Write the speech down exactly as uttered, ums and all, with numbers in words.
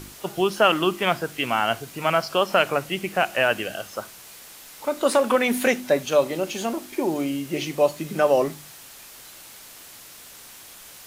Pulsar l'ultima settimana, la settimana scorsa la classifica era diversa. Quanto salgono in fretta i giochi? Non ci sono più i dieci posti di una volta.